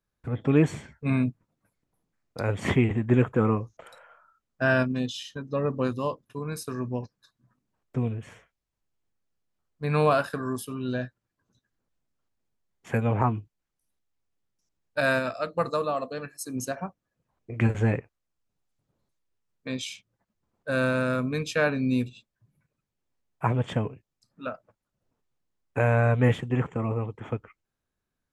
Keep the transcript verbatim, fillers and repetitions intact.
في تونس. امم أنا نسيت، اديني اختيارات. آه ماشي، الدار البيضاء، تونس، الرباط. تونس. مين هو آخر رسول الله؟ سيدنا محمد. آه أكبر دولة عربية من حيث المساحة. الجزائر. ماشي. آه من شاعر النيل؟ أحمد شوقي. لا. آه ماشي، اديني اختيارات، أنا كنت فاكره.